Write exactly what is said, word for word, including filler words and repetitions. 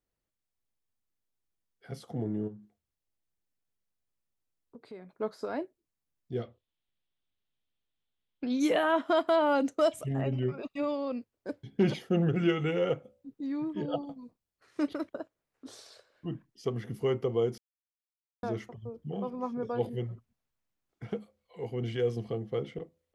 Erstkommunion. Okay, loggst du ein? Ja, Ja, du ich hast bin eine Million. Million. Ich bin Millionär. Ja, Juhu. gut. Es hat mich gefreut, dabei zu sein. Ja, Sehr ich spannend hoffe, ich hoffe, gemacht. machen wir bald Auch wieder. wenn, auch wenn ich die ersten Fragen falsch habe.